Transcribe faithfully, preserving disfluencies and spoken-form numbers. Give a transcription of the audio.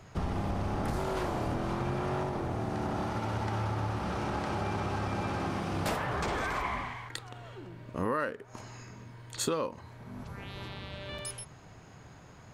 All right, so